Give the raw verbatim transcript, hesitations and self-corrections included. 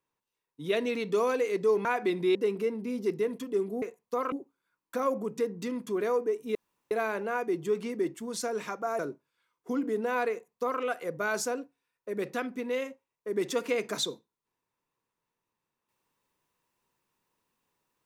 yaniri doole e dow maaɓe nde gendije dentuɗe ngu torru kawgu teddintu rewɓe iranaɓe jogiiɓe cuusal haɓatal hulɓinaare torla e baasal eɓe tampine eɓe coke kaso.